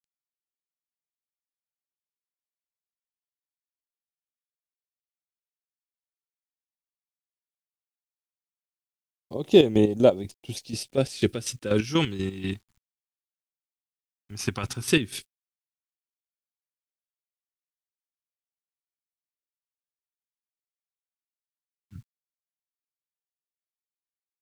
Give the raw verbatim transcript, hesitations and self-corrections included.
Ok, mais là, avec tout ce qui se passe, je sais pas si t'es à jour, mais, mais c'est pas très safe.